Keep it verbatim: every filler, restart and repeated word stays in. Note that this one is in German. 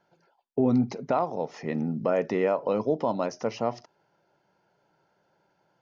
Und daraufhin bei der Europameisterschaft